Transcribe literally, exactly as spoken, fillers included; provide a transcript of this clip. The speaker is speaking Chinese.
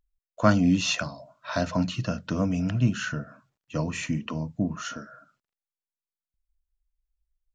关于小海防梯的得名历史有许多故事。